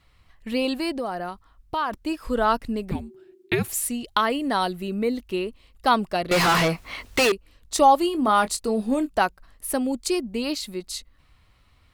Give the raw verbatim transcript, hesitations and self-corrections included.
railway ਦੁਆਰਾ ਭਾਰਤੀ ਖ਼ੁਰਾਕ ਨਿਗਮ ਐੱਫ਼ ਸੀ ਆਈ ਨਾਲ ਵੀ ਮਿਲ ਕੇ ਕੰਮ ਕਰ ਰਿਹਾ ਹੈ ਤੇ ਚੌਵੀ ਮਾਰਚ ਤੋਂ ਹੁਣ ਤੱਕ ਸਮੁੱਚੇ ਦੇਸ਼ ਵਿੱਚ